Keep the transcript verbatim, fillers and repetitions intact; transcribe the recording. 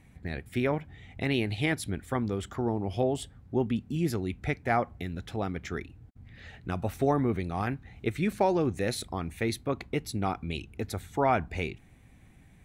magnetic field. Any enhancement from those coronal holes will be easily picked out in the telemetry. Now, before moving on, if you follow this on Facebook, it's not me. It's a fraud page.